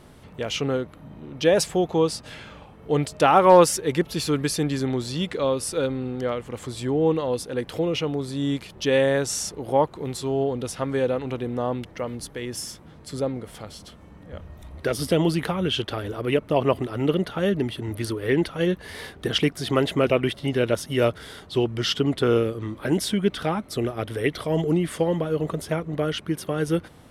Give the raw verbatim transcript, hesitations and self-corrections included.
ja, schon eine Jazz-Fokus. Und daraus ergibt sich so ein bisschen diese Musik aus, ähm, ja, oder Fusion aus elektronischer Musik, Jazz, Rock und so. Und das haben wir ja dann unter dem Namen Drum and Space zusammengefasst. Ja. Das ist der musikalische Teil. Aber ihr habt auch noch einen anderen Teil, nämlich einen visuellen Teil. Der schlägt sich manchmal dadurch nieder, dass ihr so bestimmte ähm, Anzüge tragt, so eine Art Weltraumuniform bei euren Konzerten beispielsweise.